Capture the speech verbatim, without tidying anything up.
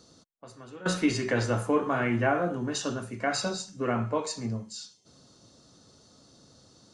Les mesures físiques de forma aïllada només són eficaces durant pocs minuts.